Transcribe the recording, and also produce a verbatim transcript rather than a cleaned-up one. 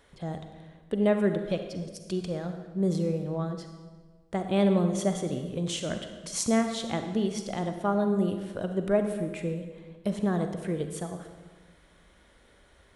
but never depict in its detail misery and want. That animal necessity, in short, to snatch at least at a fallen leaf of the breadfruit tree, if not at the fruit itself.